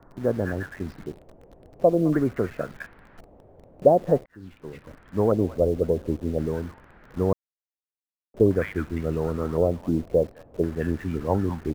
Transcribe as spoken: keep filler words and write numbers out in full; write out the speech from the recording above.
the ninth principle. Seven individual sons. That has been chosen. No one is worried about taking a loan. No one is afraid of taking a loan, or no one feels that there is anything wrong in taking